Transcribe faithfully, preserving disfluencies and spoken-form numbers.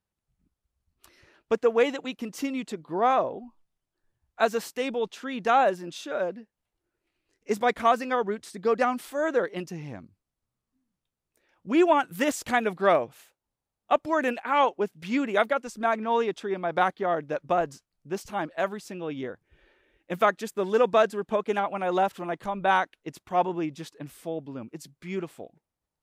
But the way that we continue to grow, as a stable tree does and should, is by causing our roots to go down further into him. We want this kind of growth, upward and out with beauty. I've got this magnolia tree in my backyard that buds this time every single year. In fact, just the little buds were poking out when I left. When I come back, it's probably just in full bloom. It's beautiful.